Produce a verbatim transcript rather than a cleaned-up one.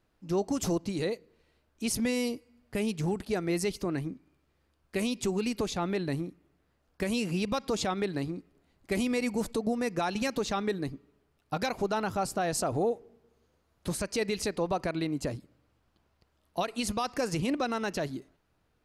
जो कुछ होती है इसमें कहीं झूठ की आमेज़श तो नहीं, कहीं चुगली तो शामिल नहीं, कहीं गीबत तो शामिल नहीं, कहीं मेरी गुफ्तगू में गालियाँ तो शामिल नहीं। अगर खुदा न खास्ता ऐसा हो तो सच्चे दिल से तौबा कर लेनी चाहिए और इस बात का ज़हन बनाना चाहिए